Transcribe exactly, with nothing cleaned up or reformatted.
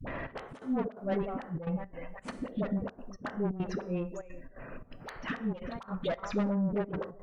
为了人为 to a tiny objects running with